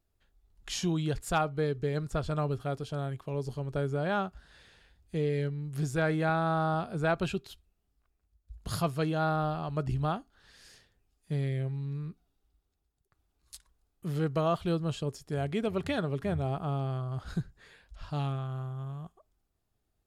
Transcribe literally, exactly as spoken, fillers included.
כשהוא יצא באמצע השנה או בתחילת השנה, אני כבר לא זוכר מתי זה היה, וזה היה, זה היה פשוט חוויה מדהימה, וברח לי עוד מה שרציתי להגיד, אבל כן, אבל כן, ה...